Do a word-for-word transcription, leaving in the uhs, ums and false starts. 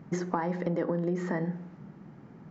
his wife and their only son.